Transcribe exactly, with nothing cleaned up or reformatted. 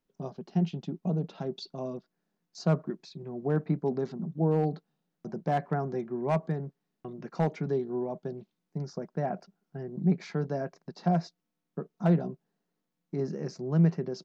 of attention to other types of subgroups, you know, where people live in the world, the background they grew up in, um, the culture they grew up in, things like that, and make sure that the test item is as limited as